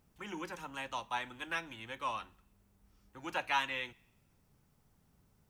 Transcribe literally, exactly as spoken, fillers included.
ไม่รู้ว่าจะทำอะไรต่อไปมึงก็นั่งหนีไปก่อนเดี๋ยวกูจัดการเอง